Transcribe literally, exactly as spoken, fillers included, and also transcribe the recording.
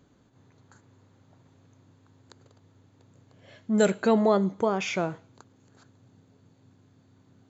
наркоман паша